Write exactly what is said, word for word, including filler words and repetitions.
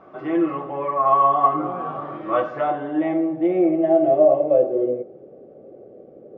القرآن وسلم ديننا ودنيانا